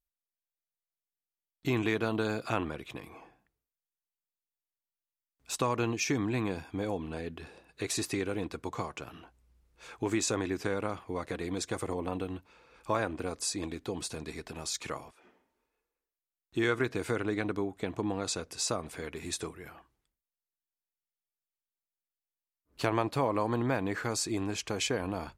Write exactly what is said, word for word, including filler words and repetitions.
Inledande anmärkning. Staden Kymlinge med omnejd existerar inte på kartan, och vissa militära och akademiska förhållanden har ändrats enligt omständigheternas krav. I övrigt är föreliggande boken på många sätt sannfärdig historia. Kan man tala om en människas innersta kärna